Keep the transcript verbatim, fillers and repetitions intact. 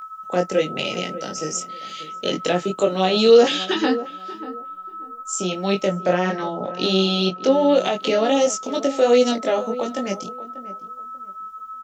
cuatro y media, entonces el tráfico no ayuda. Sí, muy temprano. ¿Y tú a qué hora es? ¿Cómo te fue hoy en el trabajo? Cuéntame a ti.